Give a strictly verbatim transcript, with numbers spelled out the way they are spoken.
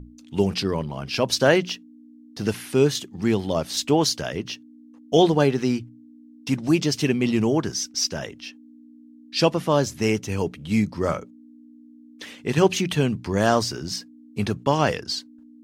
launch your online shop stage, to the first real-life store stage, all the way to the "did we just hit a million orders" stage. Shopify's there to help you grow. It helps you turn browsers into buyers